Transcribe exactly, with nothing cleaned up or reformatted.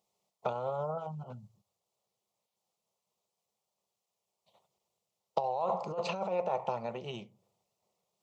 อ๋อ อ๋อ รสชาติก็จะแตกต่างกันไปอีก